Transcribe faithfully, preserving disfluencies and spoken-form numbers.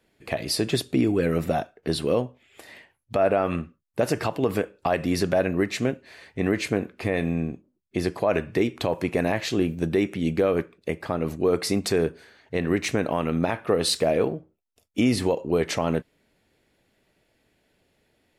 Okay, so just be aware of that as well. But um, that's a couple of ideas about enrichment. Enrichment can is a quite a deep topic, and actually the deeper you go, it, it kind of works into enrichment on a macro scale is what we're trying to